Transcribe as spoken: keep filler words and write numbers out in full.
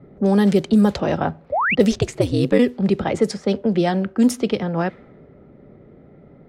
Wohnen wird immer teurer. Und der wichtigste Hebel, um die Preise zu senken, wären günstige Erneuerbare.